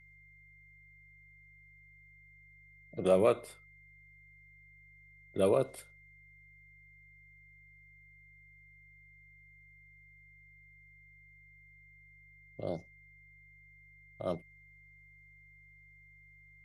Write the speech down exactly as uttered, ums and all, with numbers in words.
Rawat. Rawat. Ah, ah.